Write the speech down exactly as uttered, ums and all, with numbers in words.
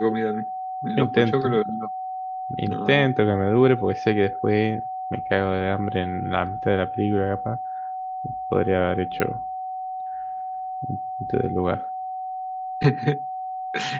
comida. Me lo Intento, pochoclos, no. No. intento que me dure porque sé que después me cago de hambre en la mitad de la película, capaz. Podría haber hecho un poquito de lugar.